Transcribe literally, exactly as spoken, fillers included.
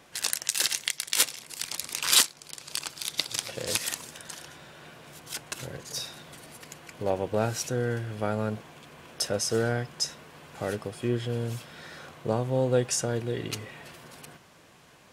Okay. Alright. Lava Blaster, Violent Tesseract, Particle Fusion, Lava Lakeside Lady.